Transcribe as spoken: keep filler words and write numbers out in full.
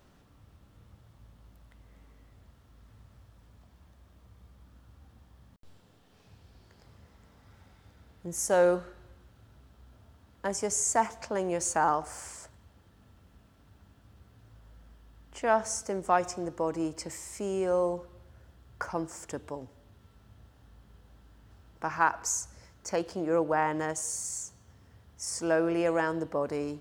And so, as you're settling yourself, just inviting the body to feel comfortable. Perhaps taking your awareness slowly around the body,